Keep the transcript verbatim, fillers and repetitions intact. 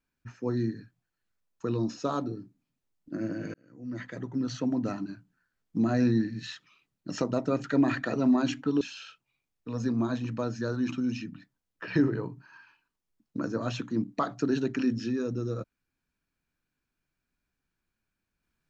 foi, foi lançado, é, o mercado começou a mudar, né? Mas essa data vai ficar marcada mais pelos, pelas imagens baseadas no Estúdio Ghibli, creio eu. Mas eu acho que o impacto desde aquele dia da,